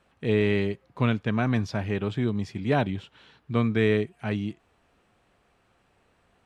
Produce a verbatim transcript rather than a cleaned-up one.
eh, con el tema de mensajeros y domiciliarios, donde hay